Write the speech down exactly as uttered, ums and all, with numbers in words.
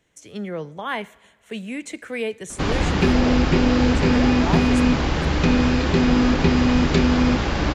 in your life for you to create the solution.